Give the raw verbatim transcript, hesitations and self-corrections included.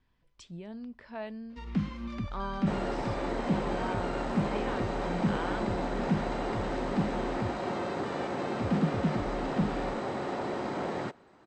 können und ja, feiern und umarmen.